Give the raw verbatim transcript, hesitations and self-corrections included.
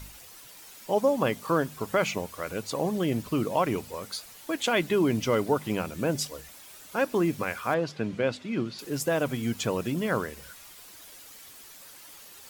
Although my current professional credits only include audiobooks, which I do enjoy working on immensely, I believe my highest and best use is that of a utility narrator.